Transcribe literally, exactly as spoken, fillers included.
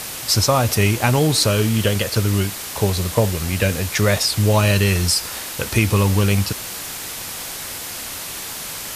society, and also you don't get to the root cause of the problem. You don't address why it is that people are willing to